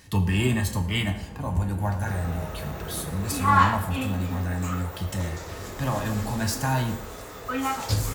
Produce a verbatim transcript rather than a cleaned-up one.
sto bene, sto bene, però voglio guardare negli occhi una persona, adesso io non ho la fortuna di guardare negli occhi te, però è un come stai...